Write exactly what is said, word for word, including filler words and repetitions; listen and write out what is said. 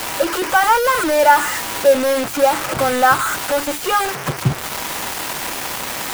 Equiparar la mera tenencia con la posesión.